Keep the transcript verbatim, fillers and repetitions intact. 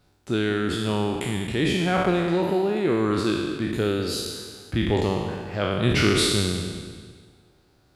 there's no communication happening locally, or is it because people don't have an interest in